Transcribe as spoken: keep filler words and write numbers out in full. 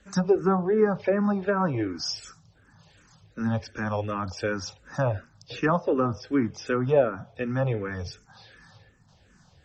to the Zarya family values. And the next panel, Nog says, huh, she also loves sweets, so yeah, in many ways.